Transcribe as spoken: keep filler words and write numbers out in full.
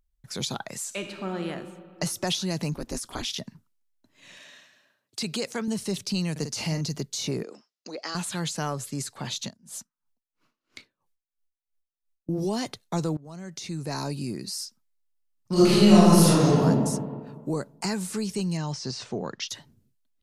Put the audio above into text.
exercise. It totally is. Especially, I think, with this question. To get from the fifteen or the ten to the two, we ask ourselves these questions. What are the one or two values, looking at all the circle ones, where everything else is forged?